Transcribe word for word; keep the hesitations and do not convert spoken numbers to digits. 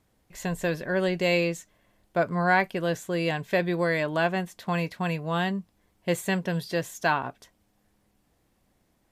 since those early days, but miraculously on February eleventh, twenty twenty-one, his symptoms just stopped.